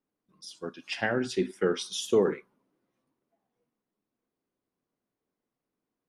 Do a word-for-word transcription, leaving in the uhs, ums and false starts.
for the charity First Story.